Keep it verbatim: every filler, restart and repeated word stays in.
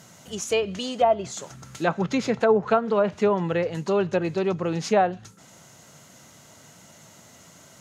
y se viralizó. La justicia está buscando a este hombre en todo el territorio provincial.